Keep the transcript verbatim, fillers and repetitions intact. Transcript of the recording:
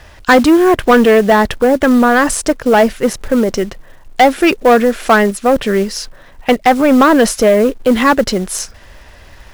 I do not wonder that where the monastic life is permitted, every order finds votaries, and every monastery inhabitants.